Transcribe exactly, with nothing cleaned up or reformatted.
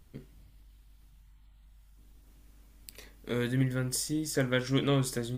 Euh, deux mille vingt-six, elle va jouer. Non, aux États-Unis.